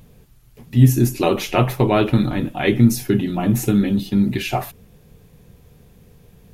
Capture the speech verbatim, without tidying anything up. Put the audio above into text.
Dies ist laut Stadtverwaltung ein eigens für die Mainzelmännchen geschaffen.